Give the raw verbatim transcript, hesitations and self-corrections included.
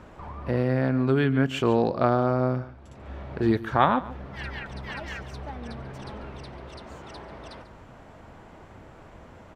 And Louis Mitchell, uh, is he a cop?